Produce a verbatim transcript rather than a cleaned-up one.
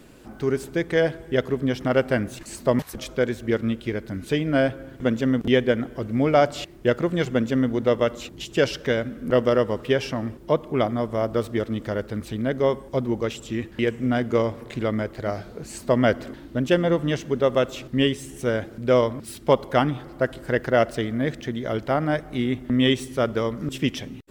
turystykę, jak również na retencję. Są cztery zbiorniki retencyjne. Będziemy jeden odmulać, jak również będziemy budować ścieżkę rowerowo-pieszą od Ulanowa do zbiornika retencyjnego o długości jednego kilometra sto metrów. Będziemy również budować miejsce do spotkań takich rekreacyjnych, czyli altanę i miejsca do ćwiczeń.